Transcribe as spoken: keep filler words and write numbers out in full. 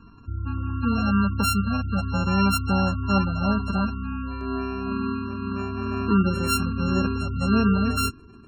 la necesidad de hacer esto o lo otro, de resolver problemas,